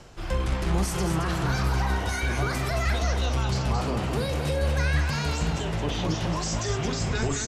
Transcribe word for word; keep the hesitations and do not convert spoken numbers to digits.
Musst du machen. Musst du machen. Musst du machen. Musst du machen. Musst du machen.